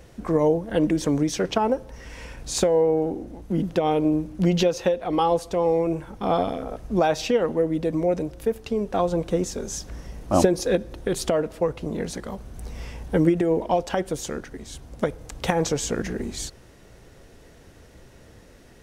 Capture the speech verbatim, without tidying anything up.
grow and do some research on it. So we've done, we just hit a milestone uh, last year where we did more than fifteen thousand cases wow. since it, it started fourteen years ago. And we do all types of surgeries, like cancer surgeries.